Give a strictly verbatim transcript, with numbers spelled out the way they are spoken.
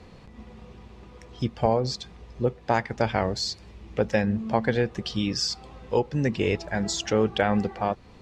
He paused, looked back at the house, but then pocketed the keys, opened the gate and strode down the path.